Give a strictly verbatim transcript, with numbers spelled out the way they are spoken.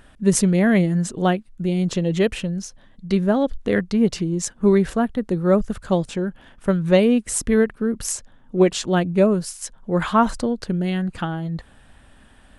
The Sumerians, like the ancient Egyptians, developed their deities who reflected the growth of culture from vague spirit groups which, like ghosts, were hostile to mankind.